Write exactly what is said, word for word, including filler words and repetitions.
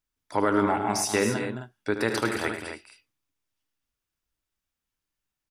probablement ancienne, peut-être grecque.